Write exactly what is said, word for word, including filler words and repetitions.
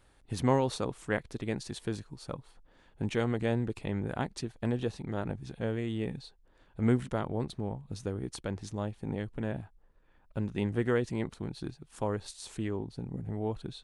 His moral self reacted against his physical self, and Joam again became the active, energetic man of his earlier years, and moved about once more as though he had spent his life in the open air, under the invigorating influences of forests, fields, and running waters.